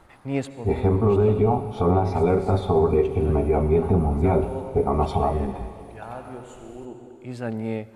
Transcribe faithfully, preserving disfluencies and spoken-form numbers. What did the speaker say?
Ejemplo de ello son las alertas sobre el medio ambiente mundial, pero no solamente.